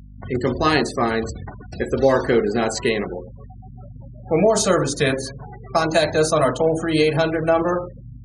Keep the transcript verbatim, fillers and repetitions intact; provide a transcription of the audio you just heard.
in compliance fines if the barcode is not scannable. For more service tips, contact us on our toll-free eight hundred number